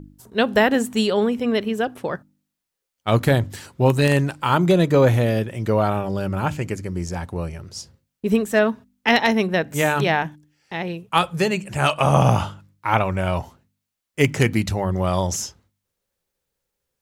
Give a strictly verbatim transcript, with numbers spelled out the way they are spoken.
Nope, that is the only thing that he's up for. Okay. Well, then I'm going to go ahead and go out on a limb, and I think it's going to be Zach Williams. You think so? I, I think that's, yeah. yeah I uh, Then, it, now, uh, I don't know. It could be Torrin Wells.